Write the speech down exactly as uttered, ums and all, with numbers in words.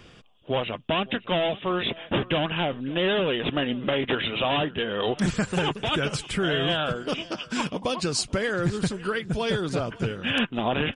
was a bunch of golfers who don't have nearly as many majors as I do. That's true. A bunch of spares. There's some great players out there. Not as